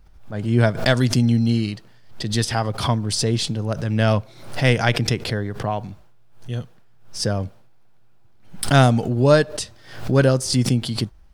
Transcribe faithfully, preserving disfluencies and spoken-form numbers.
Like you have everything you need to just have a conversation to let them know, hey, I can take care of your problem. Yep. So, um, what, what else do you think you could